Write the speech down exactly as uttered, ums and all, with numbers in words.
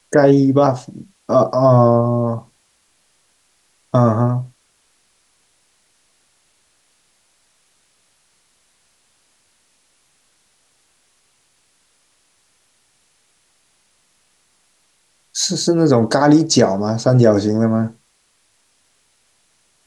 该 buff，呃呃，嗯哼，是是那种咖喱角吗？三角形的吗？